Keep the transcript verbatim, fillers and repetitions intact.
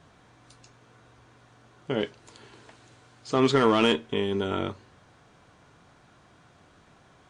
Alright, so I'm just going to run it and uh,